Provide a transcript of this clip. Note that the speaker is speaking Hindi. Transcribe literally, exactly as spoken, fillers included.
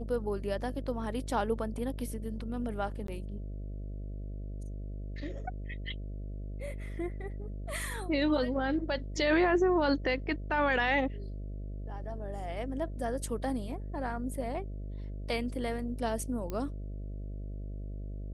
मुंह पे बोल दिया था कि तुम्हारी चालूपंथी ना किसी दिन तुम्हें मरवा के देगी। ये और भगवान, बच्चे भी ऐसे बोलते हैं? कितना बड़ा है? ज्यादा बड़ा है, मतलब ज्यादा छोटा नहीं है, आराम से है, टेंथ इलेवेंथ क्लास में होगा।